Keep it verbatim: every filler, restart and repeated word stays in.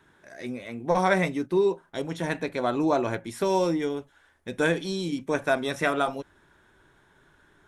En, en, vos sabés, en YouTube hay mucha gente que evalúa los episodios, entonces, y pues también se habla mucho